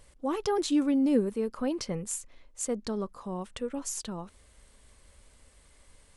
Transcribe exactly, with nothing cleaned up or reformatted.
"Why don't you renew the acquaintance?" said Dólokhov to Rostov.